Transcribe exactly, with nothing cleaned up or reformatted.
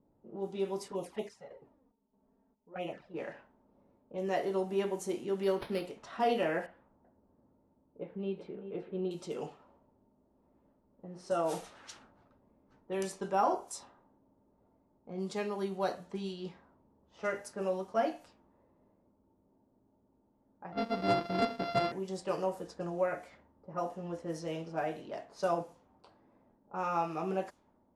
will be able to affix it right up here. And that it'll be able to, you'll be able to make it tighter if need to, if you need to. And so there's the belt and generally what the shirt's going to look like. I think we just don't know if it's going to work to help him with his anxiety yet. So um, I'm going to